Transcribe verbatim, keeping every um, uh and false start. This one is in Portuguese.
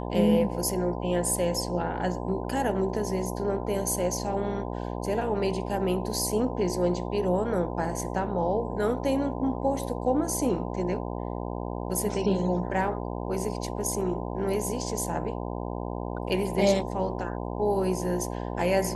É, você não tem acesso a, a... Cara, muitas vezes tu não tem acesso a um, sei lá, um medicamento simples, um antipirona, um paracetamol, não tem num, num posto. Como assim, entendeu? Você tem que Sim. comprar uma coisa que, tipo assim, não existe, sabe? Eles deixam É, faltar coisas, aí às